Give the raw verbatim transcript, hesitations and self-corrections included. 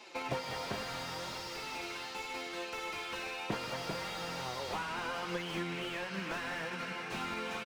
I'm a union man.